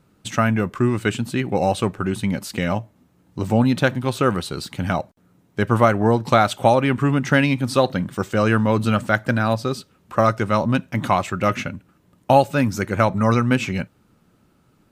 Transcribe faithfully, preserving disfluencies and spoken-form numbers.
trying to improve efficiency while also producing at scale? Livonia Technical Services can help. They provide world-class quality improvement training and consulting for failure modes and effect analysis, product development, and cost reduction. All things that could help Northern Michigan